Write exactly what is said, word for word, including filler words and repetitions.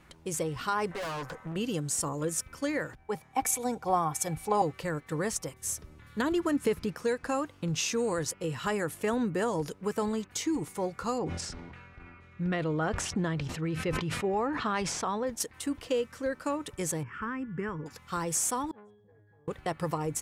is a high-build, medium solids clear with excellent gloss and flow characteristics. ninety-one fifty Clear Coat ensures a higher film build with only two full coats. Metalux ninety-three fifty-four High Solids two K Clear Coat is a high-build, high-solid coat that provides